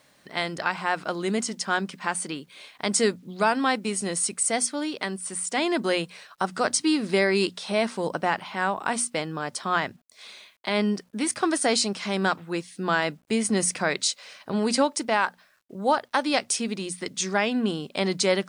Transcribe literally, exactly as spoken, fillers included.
and I have a limited time capacity. And to run my business successfully and sustainably, I've got to be very careful about how I spend my time. And this conversation came up with my business coach, and we talked about what are the activities that drain me energetically